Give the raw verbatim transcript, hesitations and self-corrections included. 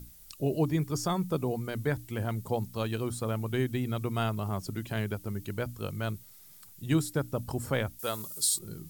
Och, och det intressanta då med Betlehem kontra Jerusalem, och det är ju dina domäner här så du kan ju detta mycket bättre, men just detta profeten